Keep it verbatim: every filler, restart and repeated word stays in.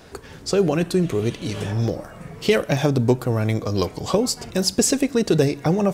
so I wanted to improve it even more. Here I have the book running on localhost, and specifically today I want to